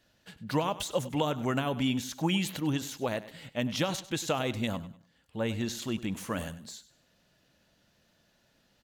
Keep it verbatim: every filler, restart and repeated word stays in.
Drops of blood were now being squeezed through his sweat, and just beside him lay his sleeping friends.